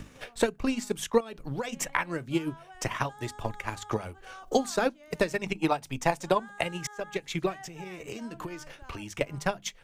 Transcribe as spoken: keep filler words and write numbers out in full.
So please subscribe, rate and review to help this podcast grow. Also, if there's anything you'd like to be tested on, any subjects you'd like to hear in the quiz, please get in touch.